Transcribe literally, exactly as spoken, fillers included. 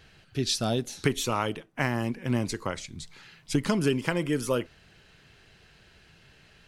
pitch side, pitch side, and and answer questions. So he comes in, he kind of gives like